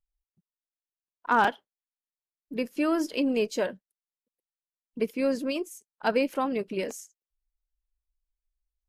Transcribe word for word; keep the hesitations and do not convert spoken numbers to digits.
are diffused in nature. Diffused means away from nucleus.